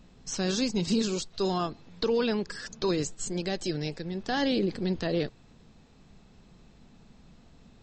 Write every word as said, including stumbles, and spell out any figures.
В своей жизни вижу, что троллинг, то есть негативные комментарии или комментарии